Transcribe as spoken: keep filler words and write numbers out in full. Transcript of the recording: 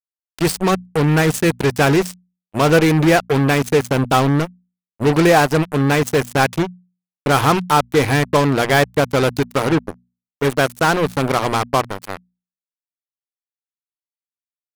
किस्मत उन्नाइस सय त्रिचालिस, मदर इन्डिया उन्नाइस सय सन्ताउन्न, मुगले आजम उन्नाइस सय साठी र हम आपके हैं कौन लगायतका चलचित्रहरूको एउटा सानो सङ्ग्रहमा पर्दछ।